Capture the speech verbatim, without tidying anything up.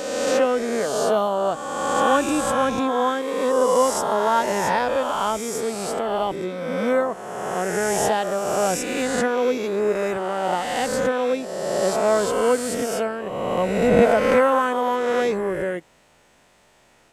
So, so twenty twenty-one in the books, a lot has happened. Obviously, we started off the year on a very sad note for us internally, and you would later learn about externally. As far as Floyd was concerned, um, we did pick up Caroline along the way, who were very